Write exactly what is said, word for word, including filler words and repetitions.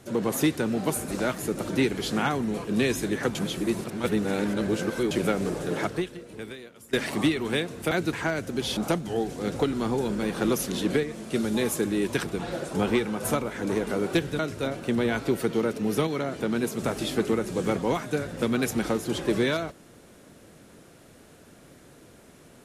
ببسيطة مبسط إلى أقصى تقدير باش نعاونوا الناس اللي يحجوا مش بليد مرينا نوجدوا خويا النظام الحقيقي هذا إصلاح كبير وهي فعدة حالات باش نتبعوا كل ما هو ما يخلص الجباية كما الناس اللي تخدم ما غير ما تصرح اللي هي قاعدة تخدم كما يعطوا فاتورات مزورة ثم ناس ما تعطيش فاتورات بضربة واحدة ثم ناس ما يخلصوش تي في آ